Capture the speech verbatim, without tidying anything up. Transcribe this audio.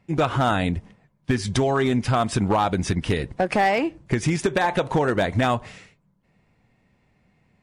behind this Dorian Thompson-Robinson kid. Okay. Because he's the backup quarterback. Now,